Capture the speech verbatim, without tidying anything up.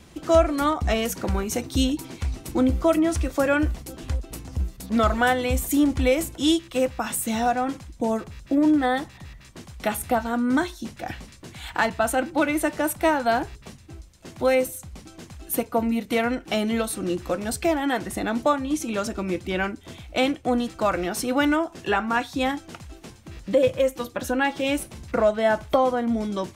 Unicornio es, como dice aquí, unicornios que fueron normales, simples y que pasearon por una cascada mágica. Al pasar por esa cascada, pues se convirtieron en los unicornios que eran. Antes eran ponis y luego se convirtieron en unicornios. Y bueno, la magia de estos personajes rodea todo el mundo.